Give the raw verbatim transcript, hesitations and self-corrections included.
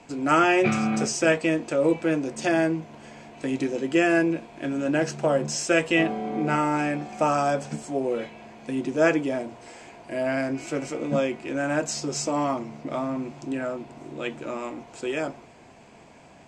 The nine to second to open the ten, then you do that again, and then the next part second, nine, five, four, then you do that again, and for the like, and then that's the song. Um, you know, like um, so yeah.